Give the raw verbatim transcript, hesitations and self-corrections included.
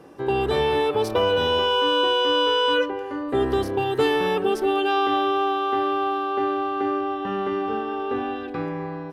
Podemos volar, juntos podemos volar.